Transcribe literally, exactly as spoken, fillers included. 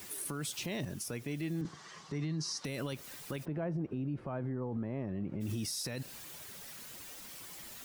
first chance. Like they didn't they didn't stand like like the guy's an eighty-five year old man and, and he said